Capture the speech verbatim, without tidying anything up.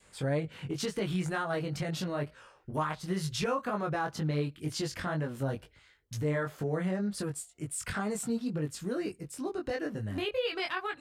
right? It's just that he's not like intentional, like, watch this joke I'm about to make. It's just kind of like there for him. So it's it's kind of sneaky, but it's really, it's a little bit better than that. Maybe, I want